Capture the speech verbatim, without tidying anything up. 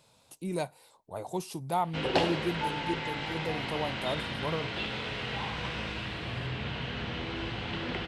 تقيله، وهيخشوا بدعم قوي جدا جدا جدا. وطبعا انت عارف الحوار